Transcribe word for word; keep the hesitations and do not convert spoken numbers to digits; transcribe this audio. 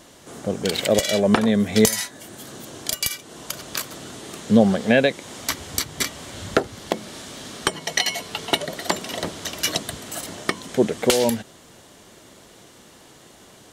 A little bit of aluminium here, non-magnetic. Put the core on.